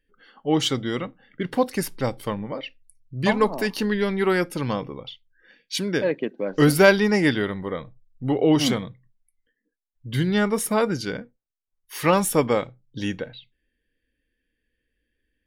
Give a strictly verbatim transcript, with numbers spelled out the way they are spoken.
Oşla diyorum. Bir podcast platformu var. bir nokta iki milyon euro yatırım aldılar. Şimdi özelliğine geliyorum buranın. Bu Oşla'nın. Dünyada sadece Fransa'da lider.